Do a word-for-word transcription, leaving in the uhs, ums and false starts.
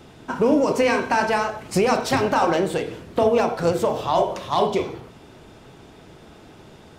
如果这样，大家只要呛到冷水，都要咳嗽好好久。